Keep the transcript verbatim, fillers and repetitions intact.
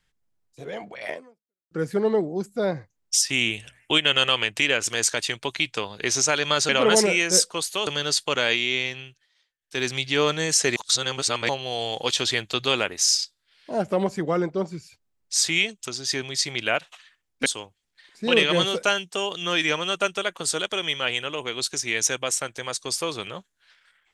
Se ven buenos. El precio no me gusta. Sí. Uy, no, no, no, mentiras, me descaché un poquito. Ese sale más, Sí, pero aún pero bueno, así es eh, costoso, menos por ahí en tres millones, sería son en- como ochocientos dólares. ah, estamos igual entonces. Sí, entonces sí es muy similar. Eso. Sí, Bueno, porque digamos no hasta- tanto, no, digamos no tanto la consola, pero me imagino los juegos que sí deben ser bastante más costosos, ¿no?